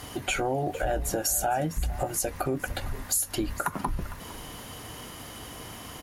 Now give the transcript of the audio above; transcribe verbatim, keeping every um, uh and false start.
It rolls at the size of the cooked steak.